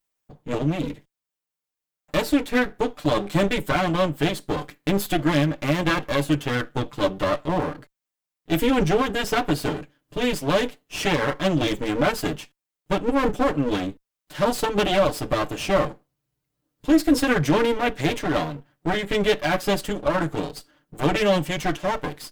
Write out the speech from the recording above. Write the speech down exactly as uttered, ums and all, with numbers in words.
you'll need. Esoteric Book Club can be found on Facebook, Instagram, and at esoteric book club dot org. If you enjoyed this episode, please like, share, and leave me a message. But more importantly, tell somebody else about the show. Please consider joining my Patreon, where you can get access to articles, voting on future topics,